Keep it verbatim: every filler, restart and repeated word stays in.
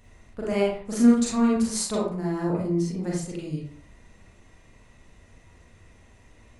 But there was no time to stop now and investigate.